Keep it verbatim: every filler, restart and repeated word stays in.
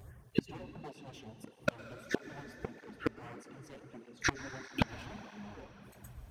Historical definitions of the trivialized thinker provides insight into his trivialized position.